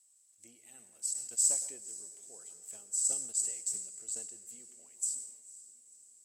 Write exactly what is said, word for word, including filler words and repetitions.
The analyst dissected the report and found some mistakes in the presented viewpoints.